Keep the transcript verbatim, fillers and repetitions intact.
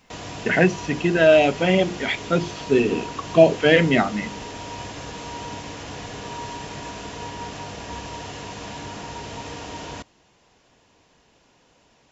تحس كده فاهم احساس ق- فاهم يعني.